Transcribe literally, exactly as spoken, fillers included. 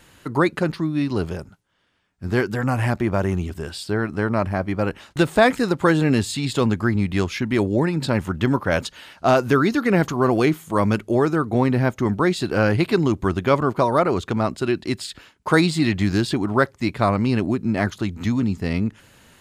a great country we live in. They're they're not happy about any of this. They're they're not happy about it. The fact that the president has seized on the Green New Deal should be a warning sign for Democrats. Uh, they're either going to have to run away from it or they're going to have to embrace it. Uh, Hickenlooper, the governor of Colorado, has come out and said it, it's crazy to do this. It would wreck the economy and it wouldn't actually do anything.